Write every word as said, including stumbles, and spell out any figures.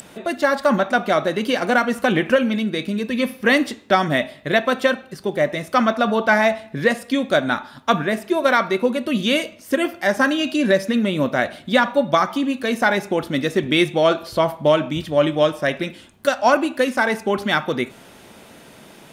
रेपर्चाज का मतलब क्या होता है? देखिए, अगर आप इसका लिटरल मीनिंग देखेंगे तो ये फ्रेंच टर्म है, रेपर्चर इसको कहते हैं। इसका मतलब होता है रेस्क्यू करना। अब रेस्क्यू अगर आप देखोगे तो ये सिर्फ ऐसा नहीं है कि रेसलिंग में ही होता है, ये आपको बाकी भी कई सारे स्पोर्ट्स में, जैसे baseball, softball, beach volleyball, cycling और भी कई सारे स्पोर्ट्स में आपको देख